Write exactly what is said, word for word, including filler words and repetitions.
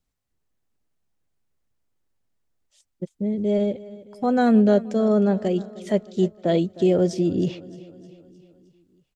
ですね。で、コナンだと、なんかい、さっき言った池オジ